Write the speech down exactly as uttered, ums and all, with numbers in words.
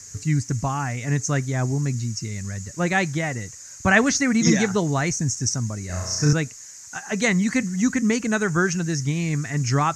refuse to buy, and it's like, yeah, we'll make G T A and Red Dead. Like, I get it, but I wish they would even yeah. give the license to somebody else, because like, again, you could you could make another version of this game and drop